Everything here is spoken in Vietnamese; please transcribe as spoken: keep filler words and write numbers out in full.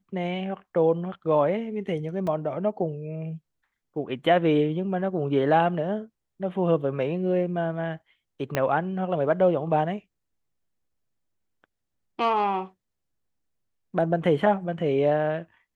nè, hoặc trộn hoặc gói ấy. Mình thấy những cái món đó nó cũng cũng ít gia vị nhưng mà nó cũng dễ làm nữa, nó phù hợp với mấy người mà mà ít nấu ăn hoặc là mới bắt đầu giống bạn ấy. Ờ, Bạn bạn thấy sao, bạn thấy ờ,